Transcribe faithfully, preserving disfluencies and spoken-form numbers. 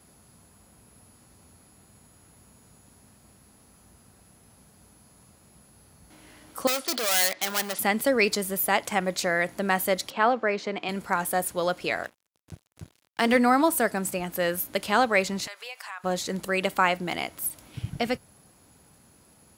Close the door, and when the sensor reaches the set temperature, the message "Calibration in process" will appear. Under normal circumstances, the calibration should be accomplished in three to five minutes. If a